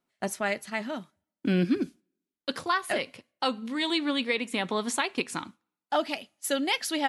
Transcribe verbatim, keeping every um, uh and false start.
That's why it's hi-ho. Mm-hmm. A classic. Oh. A really, really great example of a Sidekick song. Okay, so next we have